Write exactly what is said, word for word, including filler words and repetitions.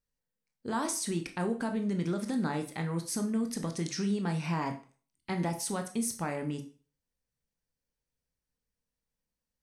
Last week, I woke up in the middle of the night and wrote some notes about a dream I had, and that's what inspired me.